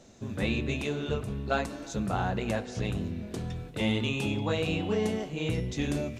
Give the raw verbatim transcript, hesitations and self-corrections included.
Maybe you look like somebody I've seen. Anyway, we're here together.